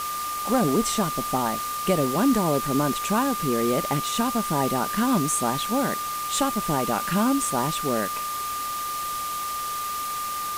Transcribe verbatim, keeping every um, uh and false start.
Grow with Shopify. Get a one dollar per month trial period at shopify.com slash work. Shopify.com slash work.